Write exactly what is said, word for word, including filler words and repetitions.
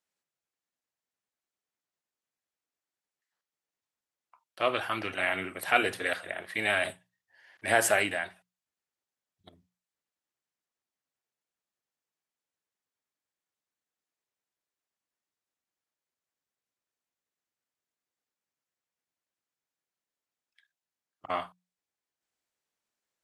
طب الحمد لله يعني اتحلت في الاخر، يعني فينا نهايه سعيده يعني. اه.